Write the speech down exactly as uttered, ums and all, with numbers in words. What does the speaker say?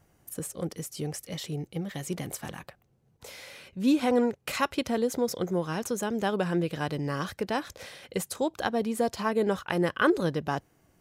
und ist jüngst erschienen im Residenzverlag. Wie hängen Kapitalismus und Moral zusammen? Darüber haben wir gerade nachgedacht. Es tobt aber dieser Tage noch eine andere Debatte